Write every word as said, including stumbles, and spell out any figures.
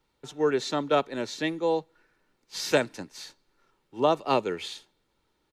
God's word is summed up in a single sentence. Love others